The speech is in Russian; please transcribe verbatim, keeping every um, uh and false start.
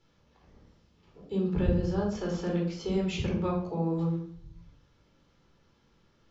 импровизация с алексеем щербаковым